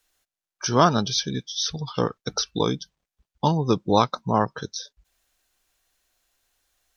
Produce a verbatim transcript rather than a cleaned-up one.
Joanna decided to sell her exploit on the black market.